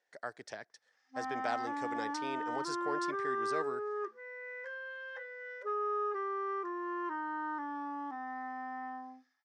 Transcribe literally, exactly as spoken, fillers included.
architect, has been battling COVID nineteen, and once his quarantine period was over,